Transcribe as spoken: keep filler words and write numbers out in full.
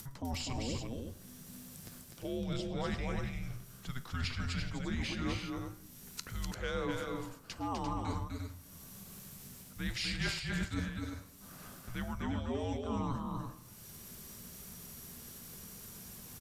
Paul. Paul is writing to the Christians in Galatia who have turned. They've shifted. They were no longer